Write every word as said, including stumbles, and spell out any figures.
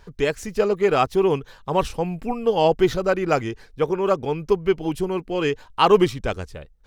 Taxi চালকের আচরণ আমার সম্পূর্ণ অপেশাদারী লাগে যখন ওরা গন্তব্যে পৌঁছানোর পরে আরও বেশি টাকা চায়।